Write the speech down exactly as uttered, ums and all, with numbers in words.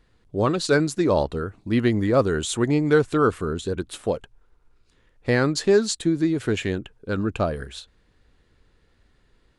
One ascends the altar, leaving the others swinging their thurifers at its foot, hands his to the officiant, and retires.